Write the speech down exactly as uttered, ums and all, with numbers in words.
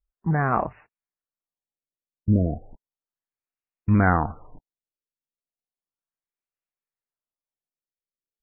mouth, mouth, mouth.